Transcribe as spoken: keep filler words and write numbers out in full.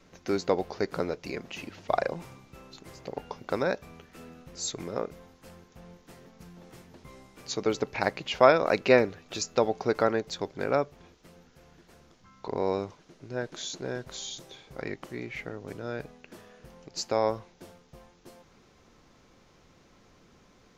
to do is double click on the D M G file. So let's double click on that, zoom out. So there's the package file. Again, just double click on it to open it up. Go next, next. I agree, sure, why not? Install.